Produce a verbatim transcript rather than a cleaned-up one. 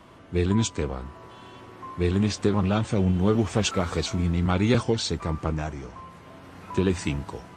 Belén Esteban. Belén Esteban lanza un nuevo Fasca a Jesuín y María José Campanario. Telecinco.